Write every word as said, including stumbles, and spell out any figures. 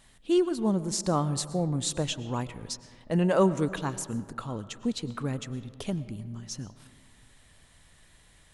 He was one of the Star's former special writers, and an older classman of the college which had graduated Kennedy and myself.